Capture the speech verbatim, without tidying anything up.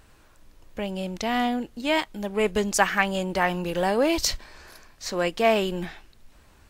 Bring him down, yeah, and the ribbons are hanging down below it. So again,